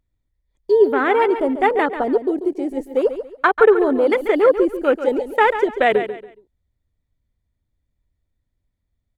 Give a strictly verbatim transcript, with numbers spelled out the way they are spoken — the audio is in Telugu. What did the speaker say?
ఈ వారానికంతా నా పని పూర్తి చేసేస్తే అప్పుడు ఓ నెల సెలవు తీసుకోవచ్చని సార్ చెప్పారు.